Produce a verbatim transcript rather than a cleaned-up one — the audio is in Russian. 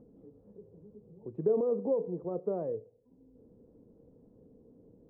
У тебя мозгов не хватает.